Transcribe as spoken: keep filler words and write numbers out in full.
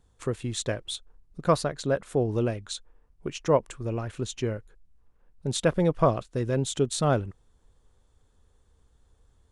For a few steps, the Cossacks let fall the legs, which dropped with a lifeless jerk. Then stepping apart, they then stood silent.